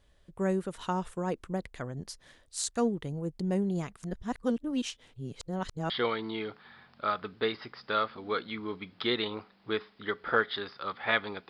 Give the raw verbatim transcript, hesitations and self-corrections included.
a grove of half-ripe red currants, scolding with demoniac from the showing you uh, the basic stuff of what you will be getting with your purchase of having a